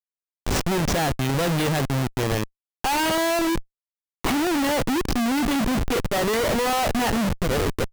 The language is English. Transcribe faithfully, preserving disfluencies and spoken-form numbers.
Sassy, what year have you moved in? Um, I don't know, each year they just get better. Well, not necessarily.